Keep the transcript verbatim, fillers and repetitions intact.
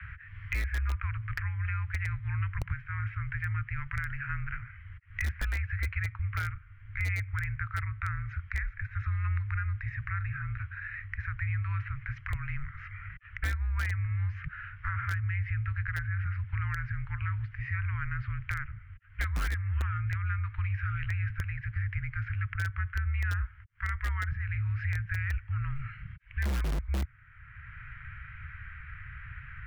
Este doctor Robledo que llegó con una propuesta bastante llamativa para Alejandra. Este le dice que quiere comprar eh, cuarenta carrotans, que es, esta es una muy buena noticia para Alejandra, que está teniendo bastantes problemas. Luego vemos a Jaime diciendo que gracias a su colaboración con la justicia lo van a soltar. Luego veremos a Andy hablando con Isabela y esta le dice que se tiene que hacer la prueba de paternidad para probar si el hijo si es de él o no. Luego